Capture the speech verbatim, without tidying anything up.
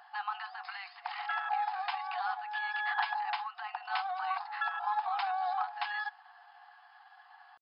Wenn man das erblickt, gefühlt krasser Kick, ein Tempo und deine Nase bricht.